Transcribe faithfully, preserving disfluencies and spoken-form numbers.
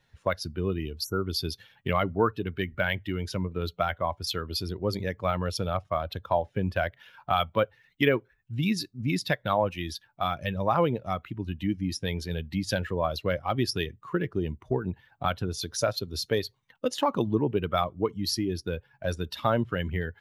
flexibility of services. You know, I worked at a big bank doing some of those back office services. It wasn't yet glamorous enough uh, to call fintech, uh, but you know, these these technologies uh, and allowing uh, people to do these things in a decentralized way, obviously critically important uh, to the success of the space. Let's talk a little bit about what you see as the as the time frame here